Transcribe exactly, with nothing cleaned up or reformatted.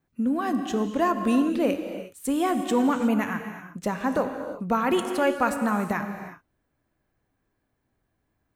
ᱱᱚᱣᱟ ᱡᱚᱵᱨᱟ ᱵᱤᱱ ᱨᱮ ᱥᱮᱭᱟ ᱡᱚᱢᱟᱜ ᱢᱮᱱᱟᱜᱼᱟ ᱡᱟᱦᱟᱸ ᱫᱚ ᱵᱟᱹᱲᱤᱡ ᱥᱚᱭ ᱯᱟᱥᱱᱟᱣ ᱮᱫᱟ ᱾